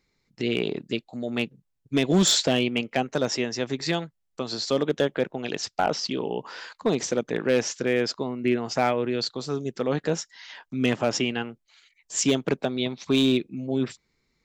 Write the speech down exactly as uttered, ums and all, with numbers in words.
de, de cómo me, me gusta y me encanta la ciencia ficción. Entonces, todo lo que tenga que ver con el espacio, con extraterrestres, con dinosaurios, cosas mitológicas, me fascinan. Siempre también fui muy